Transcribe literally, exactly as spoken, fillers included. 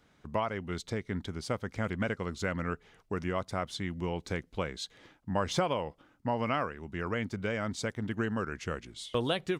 Her body was taken to the Suffolk County Medical Examiner, where the autopsy will take place. Marcello Molinari will be arraigned today on second-degree murder charges. Elective